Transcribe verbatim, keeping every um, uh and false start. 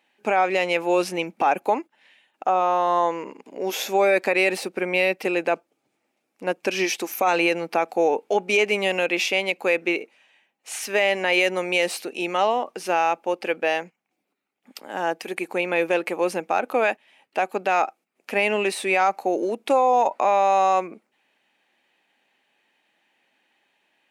upravljanje voznim parkom. Um, u svojoj karijeri su primijetili da na tržištu fali jedno tako objedinjeno rješenje koje bi sve na jednom mjestu imalo za potrebe a, tvrtki koje imaju velike vozne parkove, tako da krenuli su jako u to. A,